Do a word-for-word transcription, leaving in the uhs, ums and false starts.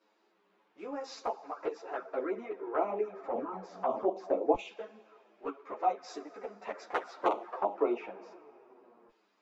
U S stock markets have already rallied for months on hopes that Washington would provide significant tax cuts for corporations.